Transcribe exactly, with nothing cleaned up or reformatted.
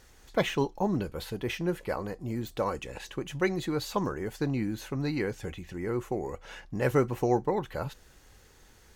Special omnibus edition of Galnet News Digest, which brings you a summary of the news from the year thirty-three oh four, never before broadcast.